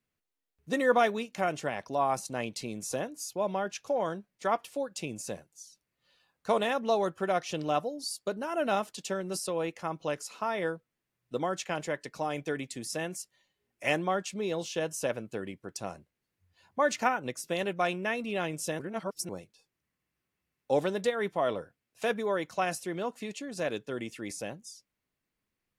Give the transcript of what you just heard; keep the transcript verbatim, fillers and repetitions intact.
The nearby wheat contract lost nineteen cents, while March corn dropped fourteen cents. CONAB lowered production levels, but not enough to turn the soy complex higher. The March contract declined thirty-two cents, and March meal shed seven thirty per ton. March cotton expanded by ninety-nine cents in a weight. Over in the dairy parlor, February Class three milk futures added thirty-three cents.